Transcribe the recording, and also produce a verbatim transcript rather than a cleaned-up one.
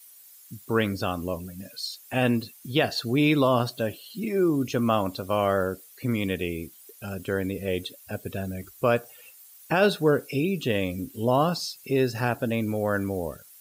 brings on loneliness. And yes, we lost a huge amount of our community uh, during the AIDS epidemic. But as we're aging, loss is happening more and more.